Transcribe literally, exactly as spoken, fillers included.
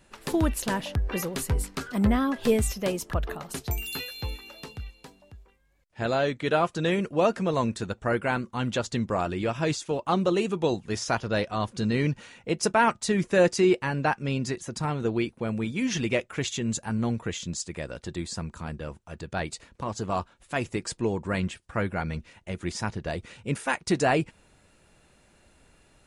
forward slash resources. And now here's today's podcast. Hello, good afternoon. Welcome along to the programme. I'm Justin Brierley, your host for Unbelievable this Saturday afternoon. It's about two thirty, and that means it's the time of the week when we usually get Christians and non-Christians together to do some kind of a debate, part of our Faith Explored range of programming every Saturday. In fact, today,